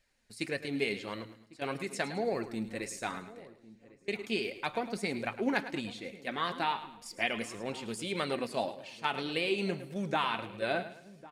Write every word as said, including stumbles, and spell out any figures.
Secret Invasion sia una notizia molto interessante, perché a quanto sembra un'attrice chiamata, spero che si pronunci così ma non lo so, Charlene Woodard,